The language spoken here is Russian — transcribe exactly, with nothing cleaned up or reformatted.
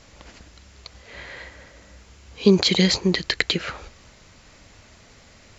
интересный детектив